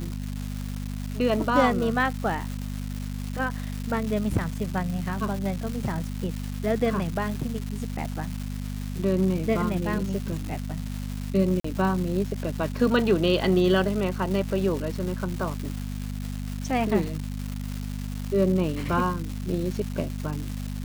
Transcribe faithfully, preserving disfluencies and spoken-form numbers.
เดือนบ้างเดือนมีมากกว่าก็บางเดือนมีสามสิบวันไงครับบางเดือนก็มีสามสิบเอ็ดแล้วเดือนไหนบ้างที่มียี่สิบแปดวันเดือนไหนบ้างมียี่สิบแปดวันเดือนไหนบ้างมียี่สิบแปดวันคือมันอยู่ในอันนี้แล้วได้ไหมคะในประโยคแล้วใช่ไหมคำตอบเนี่ยใช่ค่ะเดือนไหนบ้างมียี่สิบแปดวัน